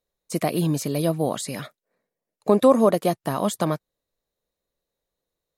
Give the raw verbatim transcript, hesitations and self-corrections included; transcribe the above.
sitä ihmisille jo vuosia. Kun turhuudet jättää ostamatta,